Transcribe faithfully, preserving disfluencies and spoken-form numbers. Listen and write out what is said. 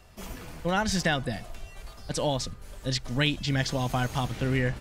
Gonanis is now dead. That's awesome. That's great. G MAX Wildfire popping through here.